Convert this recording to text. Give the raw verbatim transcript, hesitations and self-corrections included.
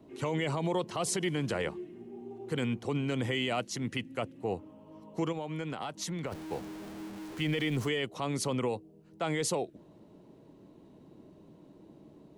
경외함으로 다스리는 자여, 그는 돋는 해의 아침 빛 같고 구름 없는 아침 같고 비 내린 후에 광선으로 땅에서